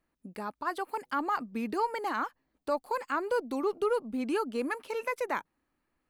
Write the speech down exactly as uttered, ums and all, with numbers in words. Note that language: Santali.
ᱜᱟᱯᱟ ᱡᱚᱠᱷᱚᱱ ᱟᱢᱟᱜ ᱵᱤᱰᱟᱹᱣ ᱢᱮᱱᱟᱜᱼᱟ ᱛᱚᱠᱷᱚᱱ ᱟᱢ ᱫᱚ ᱫᱩᱲᱩᱵ ᱫᱩᱲᱩᱵ ᱵᱷᱤᱰᱤᱭᱳ ᱜᱮᱢᱮᱢ ᱠᱷᱮᱞᱮᱫᱟ ᱪᱮᱫᱟᱜ ?